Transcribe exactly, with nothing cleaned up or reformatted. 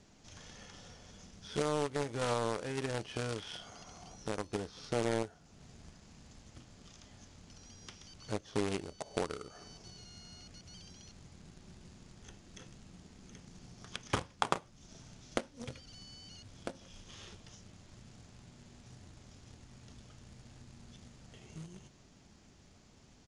So we're going to go eight inches, that'll get us center, actually eight and a quarter.